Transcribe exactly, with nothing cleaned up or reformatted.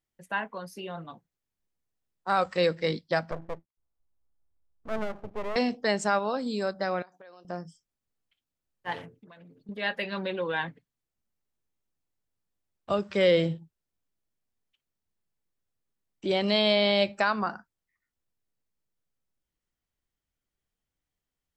Estar con sí o no. Ah, ok, ok, ya, perfecto. Bueno, si querés, pensá vos y yo te hago las preguntas. Dale, bueno, yo ya tengo mi lugar. Ok. ¿Tiene cama?